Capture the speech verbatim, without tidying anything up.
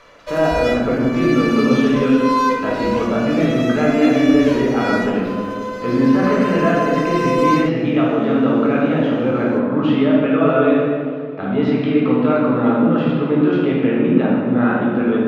Está repercutiendo en todos ellos las importaciones de Ucrania libres de aranceles. El mensaje general es que se quiere seguir apoyando a Ucrania en su guerra con Rusia, pero a la vez también se quiere contar con algunos instrumentos que permitan una intervención